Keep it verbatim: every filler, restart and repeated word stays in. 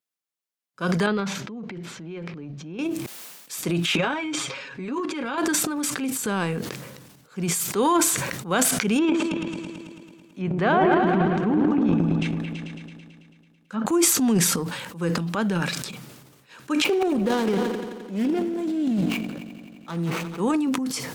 Когда наступит светлый день, встречаясь, люди радостно восклицают: «Христос воскресе!» и дарят друг другу яичко. Какой смысл в этом подарке? Почему дарят именно яичко, а не что-нибудь